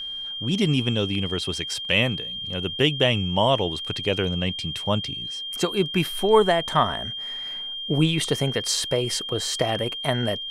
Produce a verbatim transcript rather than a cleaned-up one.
We didn't even know the universe was expanding. You know, the Big Bang model was put together in the nineteen twenties. So if before that time, we used to think that space was static and that